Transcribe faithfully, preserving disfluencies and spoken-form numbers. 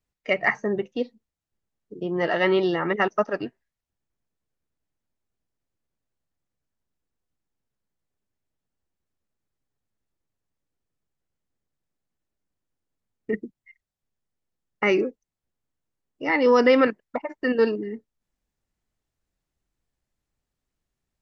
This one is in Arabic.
كانت احسن بكتير. دي من الاغاني اللي عاملها الفتره دي. ايوه. يعني هو دايما بحس انه ال...